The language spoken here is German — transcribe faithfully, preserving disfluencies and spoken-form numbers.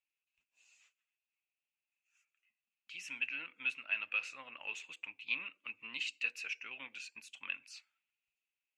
Diese Mittel müssen einer besseren Ausrüstung dienen und nicht der Zerstörung des Instruments.